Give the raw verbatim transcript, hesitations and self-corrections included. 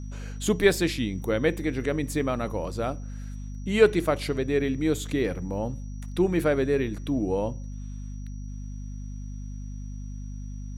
Su P S cinque, metti che giochiamo insieme a una cosa, io ti faccio vedere il mio schermo, tu mi fai vedere il tuo,